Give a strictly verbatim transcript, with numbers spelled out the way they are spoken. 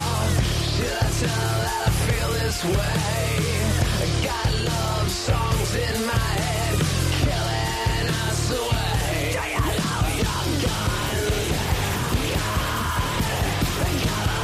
Should I tell that I feel this way? I got love songs in my head, killing us away. Do you love your gun?